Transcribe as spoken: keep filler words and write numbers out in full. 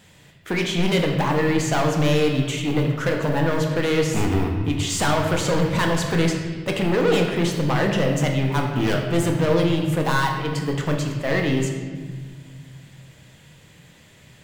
For each unit of battery cells made, each unit of critical minerals produced, mm-hmm. each cell for solar panels produced, that can really increase the margins, and you have yeah. visibility for that into the twenty thirties.